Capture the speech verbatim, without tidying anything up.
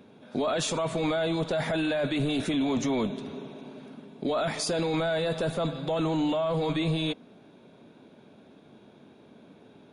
وأشرف ما يتحلى به في الوجود، وأحسن ما يتفضل الله به